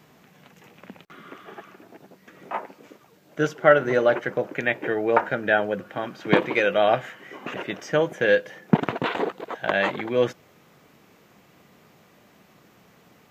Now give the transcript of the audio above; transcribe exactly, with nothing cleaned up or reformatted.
This part of the electrical connector will come down with the pump, so we have to get it off. If you tilt it, uh, you will